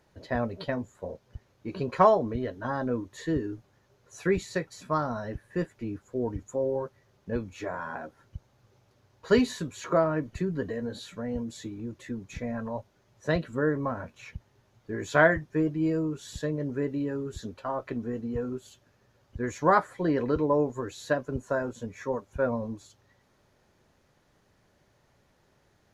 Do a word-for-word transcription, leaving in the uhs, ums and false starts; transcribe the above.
the town of Kempful. You can call me at nine oh two, three six five, five oh four four. No jive. Please subscribe to the Dennis Ramsey YouTube channel. Thank you very much. There's art videos, singing videos, and talking videos. There's roughly a little over seven thousand short films